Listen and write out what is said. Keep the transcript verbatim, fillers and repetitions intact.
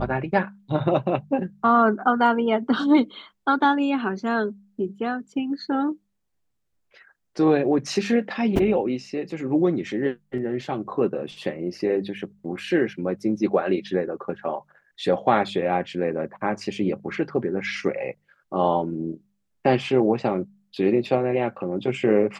澳大利亚。哦，澳大利亚，对，澳大利亚好像比较轻松。对，我其实它也有一些，就是如果你是认认真上课的，选一些就是不是什么经济管理之类的课程，学化学啊之类的，它其实也不是特别的水。嗯，但是我想决定去澳大利亚，可能就是